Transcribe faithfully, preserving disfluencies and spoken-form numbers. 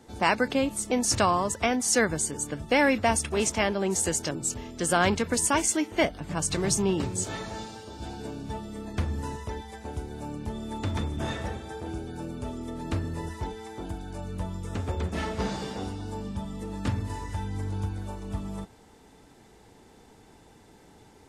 fabricates, installs, and services the very best waste handling systems designed to precisely fit a customer's needs.